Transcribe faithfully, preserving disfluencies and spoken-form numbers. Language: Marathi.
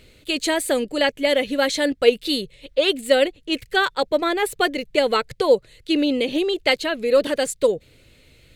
पालिकेच्या संकुलातल्या रहिवाशांपैकी एक जण इतका अपमानास्पदरीत्या वागतो की मी नेहमी त्याच्या विरोधात असतो.